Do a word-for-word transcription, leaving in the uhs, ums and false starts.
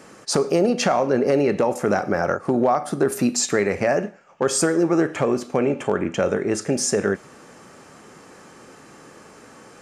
So any child, and any adult for that matter, who walks with their feet straight ahead, or certainly with their toes pointing toward each other, is considered